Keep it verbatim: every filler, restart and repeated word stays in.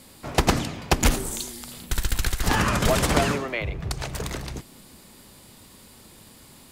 One friendly remaining.